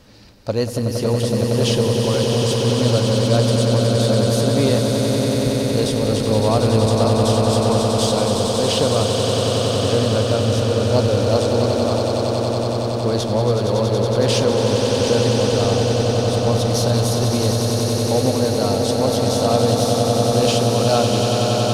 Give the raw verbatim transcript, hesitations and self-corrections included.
Predsjednici opštine Preševo koje je spremila delegacija Sportskog saveza Srbije, gdje smo razgovarali o statusu Sportskog saveza Preševa. Želim da kažem sa vrlo radovim razgovorima koje smo obavili ovdje u Preševu. Želimo da Sportski savez Srbije pomogne da Sportski savez Preševo radi